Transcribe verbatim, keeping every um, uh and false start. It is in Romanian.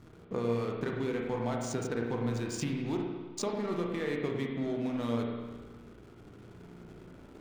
trebuie reformați să se reformeze singuri, sau filozofia e că vii cu o mână